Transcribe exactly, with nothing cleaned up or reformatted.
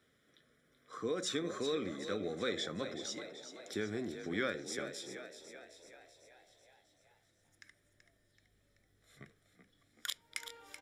合情合理的，我为什么不信？因为你不愿意相信。